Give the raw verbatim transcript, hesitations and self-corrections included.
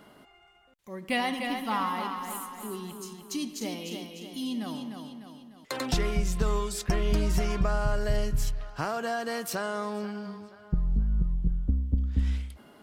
Organic Vibes with D J Eno. Chase those crazy bullets out of the town.